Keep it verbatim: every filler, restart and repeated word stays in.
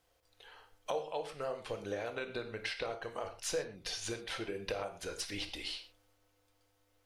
Auch Aufnahmen von Lernenden mit starkem Akzent sind für den Datensatz wichtig.